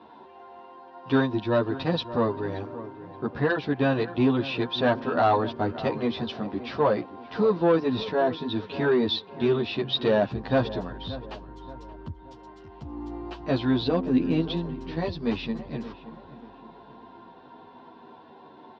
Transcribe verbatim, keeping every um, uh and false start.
During the driver test program, repairs were done at dealerships after hours by technicians from Detroit to avoid the distractions of curious dealership staff and customers. As a result of the engine, transmission, and